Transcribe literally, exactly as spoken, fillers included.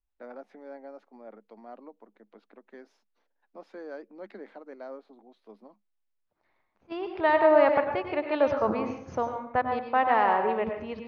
La verdad sí me dan ganas como de retomarlo porque pues creo que es, no sé, hay- no hay que dejar de lado esos gustos, ¿no? Sí, claro, y aparte creo que los hobbies son también para divertirte